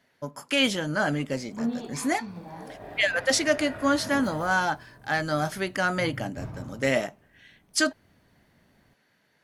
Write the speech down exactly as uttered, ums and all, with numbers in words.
コケージョンのアメリカ人だったんですね。で、私が結婚したのは、あの、アフリカンアメリカンだったので、ちょっ